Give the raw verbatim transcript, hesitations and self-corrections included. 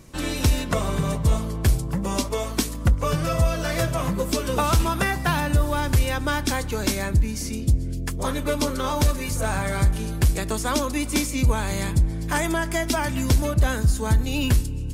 ọmọ mẹ́ta ló wá mi a máa kájọ ẹ̀ à ń bí sí. wọ́n ní pé mo náwó bí Sàràkí yàtọ̀ sáwọn bíi tí sí wáyà high market value mo dance wà ní.